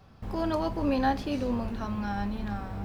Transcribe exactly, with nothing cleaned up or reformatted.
กูนึกว่ากูมีหน้าที่ดูมึงทำงานนี่นะ